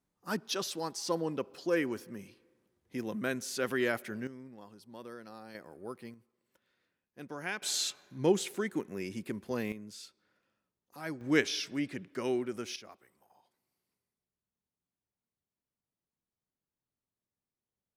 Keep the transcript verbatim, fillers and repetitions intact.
I just want someone to play with me, he laments every afternoon while his mother and I are working. And perhaps most frequently he complains, I wish we could go to the shopping